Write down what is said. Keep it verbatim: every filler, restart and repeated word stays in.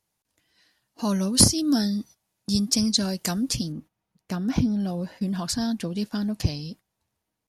何老師問現正在錦田錦慶路勸學生早啲返屋企